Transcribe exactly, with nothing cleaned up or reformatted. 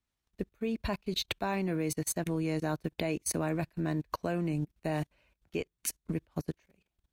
The pre-packaged binaries are several years out of date, so I recommend cloning their Git repository.